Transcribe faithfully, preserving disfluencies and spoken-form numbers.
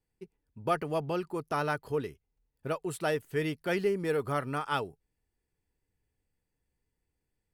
बटवब्बलको ताला खोले र उसलाई फेरि कहिल्यै मेरो घर नआऊ।